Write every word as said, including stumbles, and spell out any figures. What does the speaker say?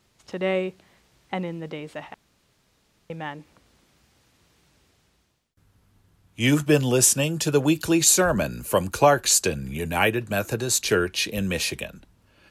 today and in the days ahead. Amen. You've been listening to the weekly sermon from Clarkston United Methodist Church in Michigan.